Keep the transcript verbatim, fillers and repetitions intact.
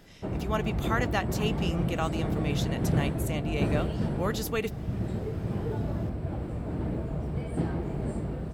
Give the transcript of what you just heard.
If you want to be part of that taping, get all the information at Tonight in San Diego, or just wait a